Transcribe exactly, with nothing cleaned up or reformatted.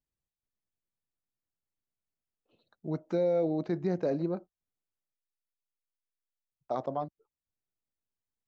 وت... وتديها تقليبه. آه طبعا.